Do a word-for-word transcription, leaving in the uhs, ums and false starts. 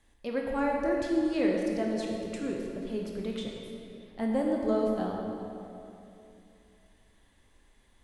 It required thirteen years to demonstrate the truth of Higgs' predictions, and then the blow fell.